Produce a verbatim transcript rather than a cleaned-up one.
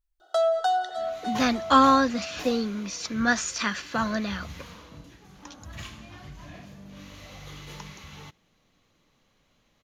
Then all the things must have fallen out.